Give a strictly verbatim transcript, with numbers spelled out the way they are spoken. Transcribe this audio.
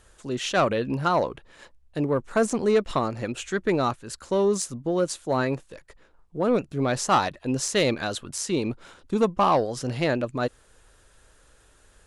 shouted and hallooed, and were presently upon him, stripping off his clothes, the bullets flying thick. One went through my side, and the same, as would seem, through the bowels and hand of my